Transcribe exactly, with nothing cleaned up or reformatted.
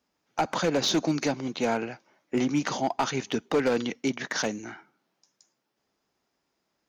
Après la Seconde Guerre mondiale, les migrants arrivent de Pologne et d'Ukraine.